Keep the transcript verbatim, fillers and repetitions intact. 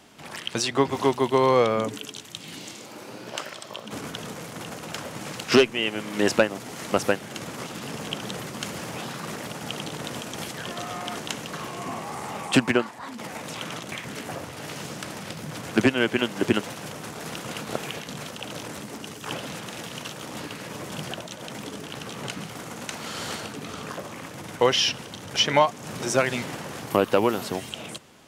Vas-y, go, go, go, go, go. Euh... Je joue avec mes, mes, mes spines, hein. ma spine. Tu le pylône. Le pylône, le pylône, le pylône. Hoche, chez moi, des airlings. Ouais, t'as wall, c'est bon.